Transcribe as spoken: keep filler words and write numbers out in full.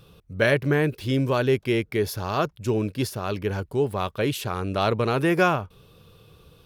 Bat main theme والے cake کے ساتھ جو ان کی سالگرہ کو واقعی شاندار بنا دے گا۔